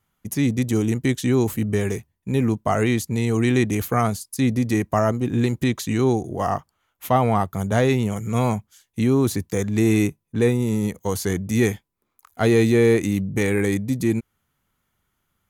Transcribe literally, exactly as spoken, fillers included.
tí ìdíje Olympics yóò fi bẹ̀rẹ̀ nílùú Paris ní orílẹ̀-èdè France, tí ìdíje Paralympics yóò wà fáwọn àkàndá èèyàn náà yóò sì tẹ̀lé lẹ́yìn ọ̀sẹ̀ díẹ̀. Ayẹyẹ ìbẹ̀rẹ̀ ìdíje